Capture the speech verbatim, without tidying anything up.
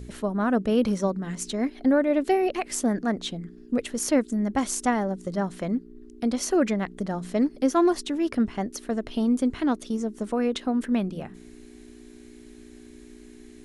Fomar obeyed his old master and ordered a very excellent luncheon, which was served in the best style of the Dolphin, and a sojourn at the Dolphin is almost a recompense for the pains and penalties of the voyage home from India.